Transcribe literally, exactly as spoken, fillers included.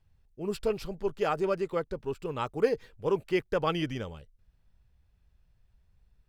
অনুষ্ঠান সম্পর্কে আজেবাজে কয়েকটা প্রশ্ন না করে বরং কেকটা বানিয়ে দিন আমায়।